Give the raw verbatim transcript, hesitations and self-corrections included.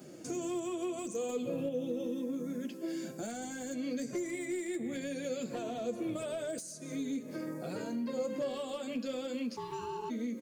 to the Lord, and he will have mercy and abundant